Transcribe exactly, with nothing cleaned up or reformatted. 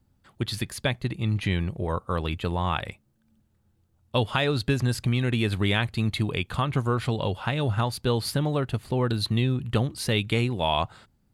which is expected in June or early July. Ohio's business community is reacting to a controversial Ohio House bill similar to Florida's new Don't Say Gay law,